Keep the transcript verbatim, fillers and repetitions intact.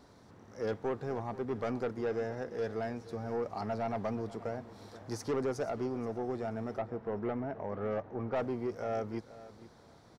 airport है वहाँ पे भी बंद कर दिया गया है, एयरलाइंस जो है वो आना जाना बंद हो चुका है, जिसकी वजह से अभी उन लोगों को जाने में काफ़ी प्रॉब्लम है और उनका भी वी, वी,